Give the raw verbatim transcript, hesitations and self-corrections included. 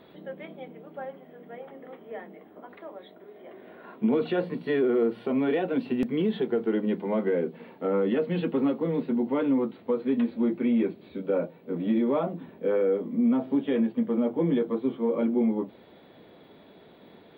Что песня, если вы поете со своими друзьями. А кто ваши друзья? Ну вот, в частности, со мной рядом сидит Миша, который мне помогает. Я с Мишей познакомился буквально вот в последний свой приезд сюда, в Ереван. Нас случайно с ним познакомили, я послушал альбом его